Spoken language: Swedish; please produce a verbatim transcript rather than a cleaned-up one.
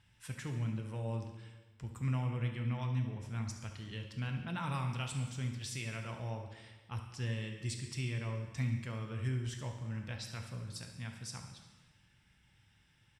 förtroendevald på kommunal och regional nivå för Vänsterpartiet, men, men alla andra som också är intresserade av att eh, diskutera och tänka över hur skapar vi de bästa förutsättningar för samhället.